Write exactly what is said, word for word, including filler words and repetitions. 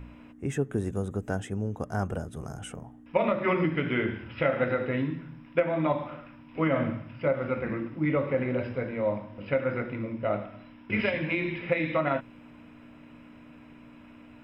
és a közigazgatási munka ábrázolása. Vannak jól működő szervezeteink, de vannak olyan szervezetek, hogy újra kell éleszteni a szervezeti munkát. tizenhét helyi tanács